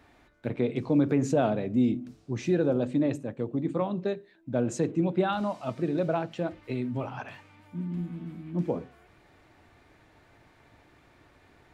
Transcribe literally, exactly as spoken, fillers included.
perché è come pensare di uscire dalla finestra che ho qui di fronte, dal settimo piano, aprire le braccia e volare. Non puoi.